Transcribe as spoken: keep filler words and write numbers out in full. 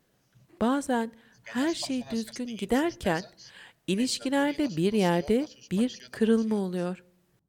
Bazen her şey düzgün giderken ilişkilerde bir yerde bir kırılma oluyor.